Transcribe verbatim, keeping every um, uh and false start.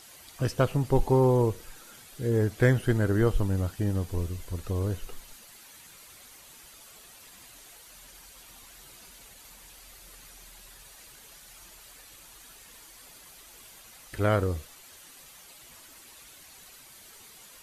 Estás un poco eh, tenso y nervioso, me imagino, por, por todo esto. Claro,